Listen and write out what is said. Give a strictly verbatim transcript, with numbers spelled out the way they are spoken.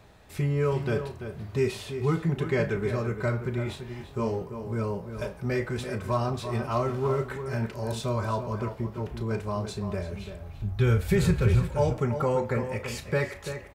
feel that this working together with other companies will, will uh, make us advance in our work and also help other people to advance in theirs. The visitors of OpenCo can expect